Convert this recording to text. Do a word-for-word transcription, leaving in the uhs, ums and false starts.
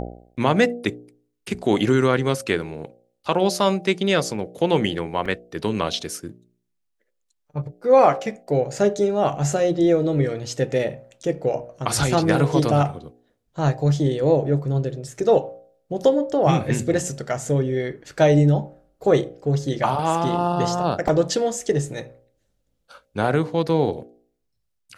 豆って結構いろいろありますけれども、太郎さん的にはその好みの豆ってどんな味です？あ僕は結構最近は浅入りを飲むようにしてて、結構あの浅入り、酸味の効なるほど、なるほいた、ど。はい、コーヒーをよく飲んでるんですけど、もともとうんうんはエスプレッうん。ソとかそういう深入りの濃いコーヒーが好きでした。だあからどっちも好きですね。ー、なるほど。